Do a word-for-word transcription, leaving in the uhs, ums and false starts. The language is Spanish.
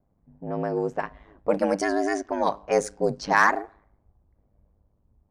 no me gusta. Porque muchas veces como escuchar